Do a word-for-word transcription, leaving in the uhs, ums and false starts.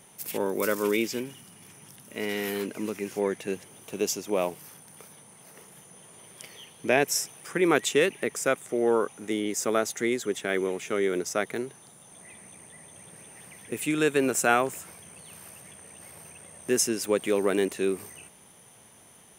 for whatever reason, and I'm looking forward to, to this as well. That's pretty much it, except for the Celestries, which I will show you in a second. If you live in the south, this is what you'll run into